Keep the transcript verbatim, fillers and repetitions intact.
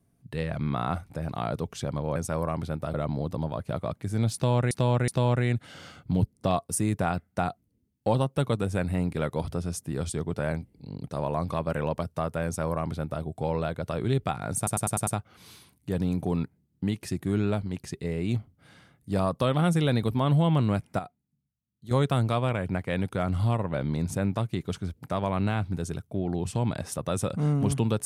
D M:ää, teen ajatuksia, mä voin seuraamisen tai jotain muuta, mä vaikka jakaakin sinne story, story, storyin, mutta siitä, että otatteko te sen henkilökohtaisesti, jos joku teidän tavallaan kaveri lopettaa teidän seuraamisen tai joku kollega tai ylipäänsä, ja niin kuin miksi kyllä, miksi ei. Ja toi vähän silleen, niin kuin, että mä oon huomannut, että joitain kavereita näkee nykyään harvemmin sen takia, koska sä tavallaan näet, mitä sille kuuluu somesta. Tai sä, mm. musta tuntuu, että